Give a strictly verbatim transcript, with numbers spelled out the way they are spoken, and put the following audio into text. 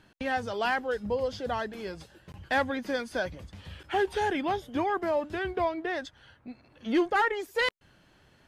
He has elaborate bullshit ideas every ten seconds. Hey Teddy, let's doorbell ding dong ditch. You thirty-six.